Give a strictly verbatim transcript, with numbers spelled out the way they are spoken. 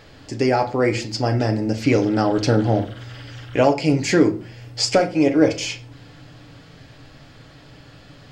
Did they operations my men in the field and now return home. It all came true, striking it rich.